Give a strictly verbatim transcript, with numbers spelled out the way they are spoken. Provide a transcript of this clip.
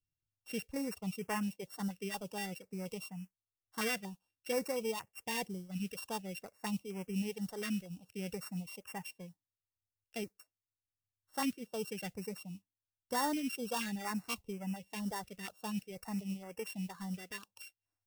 She's pleased when she brands some of the other girls at the audition. However, Jojo reacts badly when he discovers that Frankie will be moving to London if the audition is successful. eight. Frankie faces opposition. Darren and Suzanne are unhappy when they find out about Frankie attending the audition behind their backs.